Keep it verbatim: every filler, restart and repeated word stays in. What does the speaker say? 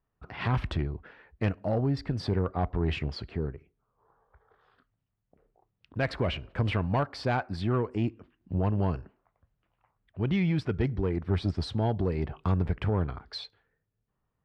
have to, and always consider operational security. Next question comes from Mark Sat zero eight one one. When do you use the big blade versus the small blade on the Victorinox?